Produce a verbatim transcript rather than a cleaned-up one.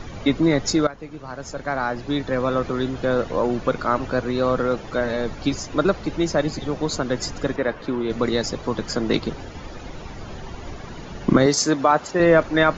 कितनी अच्छी बात है कि भारत सरकार आज भी ट्रैवल और टूरिज्म के ऊपर काम कर रही है और क- किस मतलब कितनी सारी चीज़ों को संरक्षित करके रखी हुई है बढ़िया से प्रोटेक्शन देके। मैं इस बात से अपने आप